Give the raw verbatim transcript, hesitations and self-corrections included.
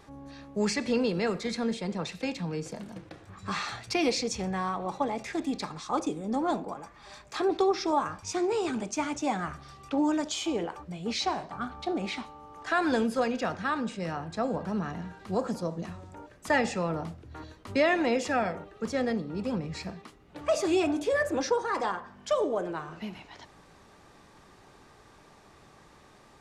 五十平米没有支撑的悬挑是非常危险的。啊，这个事情呢，我后来特地找了好几个人都问过了，他们都说啊，像那样的加建啊，多了去了，没事儿的啊，真没事儿。他们能做，你找他们去啊，找我干嘛呀？我可做不了。再说了，别人没事儿，不见得你一定没事儿。哎，小叶，你听他怎么说话的？咒我呢吧？别别别的。